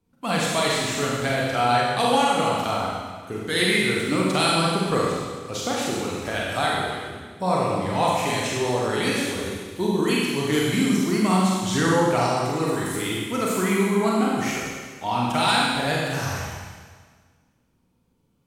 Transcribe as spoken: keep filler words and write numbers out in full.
My spicy shrimp pad thai, I want it on time. Cause baby, there's no time like the present, especially when pad thai related. But on the off chance your order is late, Uber Eats will give you three months, zero dollar delivery fee with a free Uber One membership. On time, pad thai.